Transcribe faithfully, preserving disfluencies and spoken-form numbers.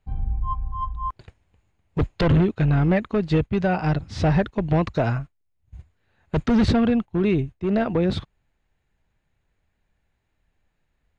उत्तर हुयुग कना मेद को जेपिदा और साहेद को बंद का। अतु दिसम रिन कुड़ी तीना बयस